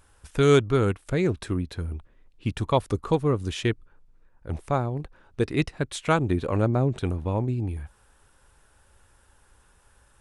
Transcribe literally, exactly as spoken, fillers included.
The third bird failed to return. He took off the cover of the ship and found that it had stranded on a mountain of Armenia.